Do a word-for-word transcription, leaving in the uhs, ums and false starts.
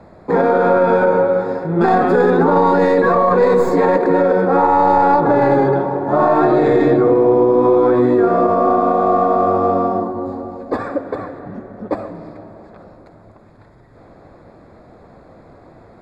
Que maintenant et dans les siècles, Amen, Alléluia.